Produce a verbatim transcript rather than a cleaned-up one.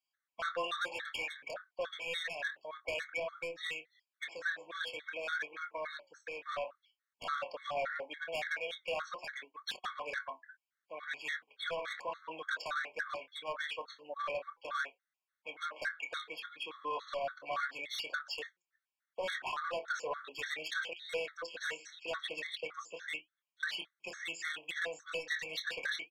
শিখতেছি